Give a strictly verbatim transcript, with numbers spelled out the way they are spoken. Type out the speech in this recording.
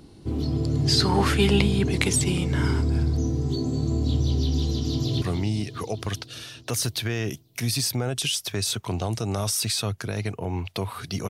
so viel Liebe gesehen habe. Romy geopperd dat ze twee crisismanagers, twee secondanten naast zich zou krijgen om toch die